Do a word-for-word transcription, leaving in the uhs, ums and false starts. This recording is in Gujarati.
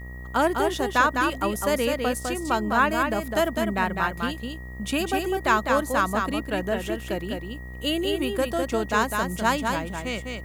અર્ધ શતાબ્દી અવસરે પશ્ચિમ બંગાળે દફતર ભંડારમાંથી જે બધી ટાગોર સામગ્રી પ્રદર્શિત કરી એની વિગતો જોતા સમજાઈ જાય છે.